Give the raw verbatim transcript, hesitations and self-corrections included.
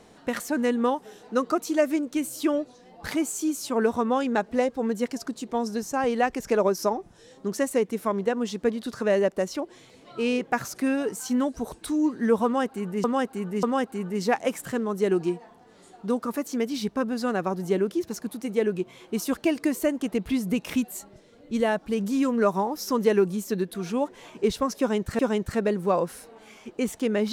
personnellement. Donc quand il avait une question précise sur le roman, il m'appelait pour me dire qu'est-ce que tu penses de ça et là qu'est-ce qu'elle ressent. Donc ça, ça a été formidable. Moi, j'ai pas du tout travaillé l'adaptation. Et parce que sinon, pour tout, le roman était, des, le roman était, des, le roman était déjà extrêmement dialogué. Donc en fait, il m'a dit, j'ai pas besoin d'avoir de dialoguiste parce que tout est dialogué. Et sur quelques scènes qui étaient plus décrites, il a appelé Guillaume Laurent, son dialoguiste de toujours. Et je pense qu'il y aura une très, il y aura une très belle voix off. Et ce qui est magique,